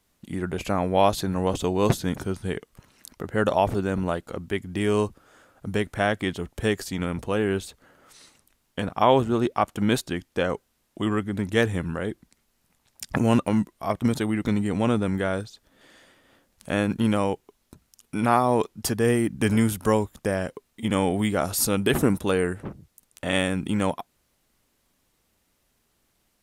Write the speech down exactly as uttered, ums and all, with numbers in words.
either Deshaun Watson or Russell Wilson, because they prepare to offer them like a big deal, a big package of picks, you know, and players. And I was really optimistic that we were going to get him, right? One, I'm optimistic we were going to get one of them guys. And, you know, now today the news broke that, you know, we got some different player. And, you know,